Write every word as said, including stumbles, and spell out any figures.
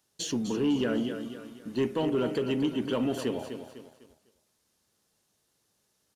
sous Briaille dépend de l'académie de Clermont-Ferrand.